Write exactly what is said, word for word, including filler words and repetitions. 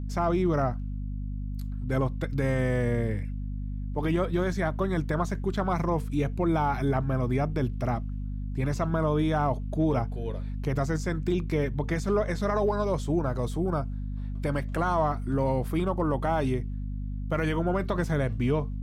esa vibra de los te- de porque yo, yo decía, coño, el tema se escucha más rough y es por la, las melodías del trap. Tiene esas melodías oscuras Oscura. que te hacen sentir que, porque eso, es lo, eso era lo bueno de Ozuna, que Ozuna te mezclaba lo fino con lo calle, pero llegó un momento que se desvió.